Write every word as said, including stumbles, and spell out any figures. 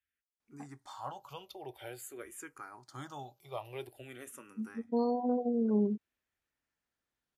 근데 이게 바로 그런 쪽으로 갈 수가 있을까요? 저희도 이거 안 그래도 고민을 했었는데. 음.